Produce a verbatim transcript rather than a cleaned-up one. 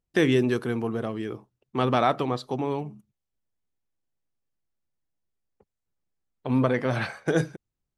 Esté bien, yo creo, en volver a Oviedo. Más barato, más cómodo. Hombre, claro.